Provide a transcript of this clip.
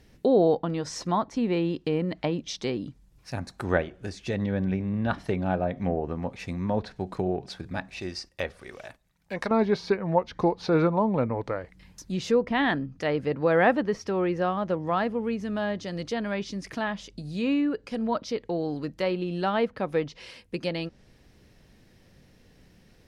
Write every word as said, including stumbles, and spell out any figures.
or on your smart T V in H D. Sounds great. There's genuinely nothing I like more than watching multiple courts with matches everywhere. And can I just sit and watch Courtsers and Longland all day? You sure can, David. Wherever the stories are, the rivalries emerge and the generations clash, you can watch it all with daily live coverage beginning